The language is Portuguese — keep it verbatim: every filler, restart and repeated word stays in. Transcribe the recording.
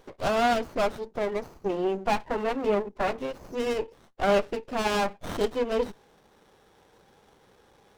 ah, se agitando assim, tá caminhando, pode se uh, ficar cheio de energia.